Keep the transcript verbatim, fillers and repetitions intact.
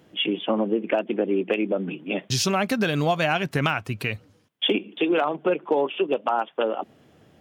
ci sono dedicati per i, per i bambini. Eh. Ci sono anche delle nuove aree tematiche. Sì, seguirà un percorso che basta